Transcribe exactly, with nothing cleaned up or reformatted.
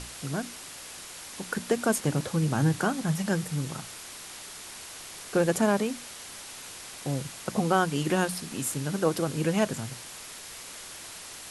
하지만 뭐 그때까지 내가 돈이 많을까라는 생각이 드는 거야. 그러니까 차라리 어, 건강하게 일을 할 수 있으면 근데 어쨌거나 일을 해야 되잖아.